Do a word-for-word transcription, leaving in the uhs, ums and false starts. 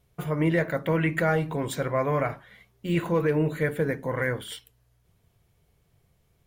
Una familia católica y conservadora, hijo de un jefe de correos.